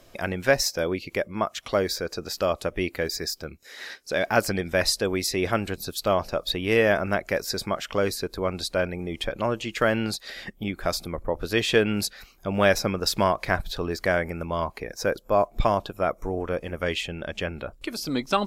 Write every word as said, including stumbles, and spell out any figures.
an investor, we could get much closer to the startup ecosystem. So as an investor, we see hundreds of startups a year, and that gets us much closer to understanding new technology trends, new customer propositions, and where some of the smart capital is going in the market. So it's part of that broader innovation agenda. Give us some examples